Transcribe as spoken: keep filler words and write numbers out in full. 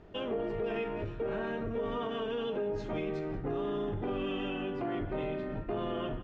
And wild and sweet the words repeat of